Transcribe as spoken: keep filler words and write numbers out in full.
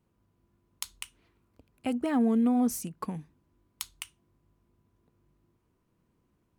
Ẹgbẹ́ àwọn nọ́ọ̀sì kan